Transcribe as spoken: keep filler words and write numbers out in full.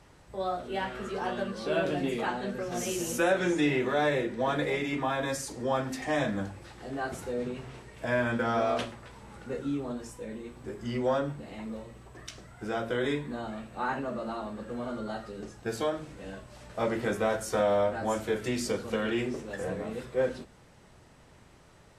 Well, yeah, because you add them to and subtract them from one eighty. seventy, right. one eighty minus one ten. And that's thirty. And uh, the E one is thirty. The E one? The angle. Is that thirty? No, I don't know about that one, but the one on the left is. This one? Yeah. Oh, because that's, uh, that's one fifty, so thirty. So that's okay. thirty. Good.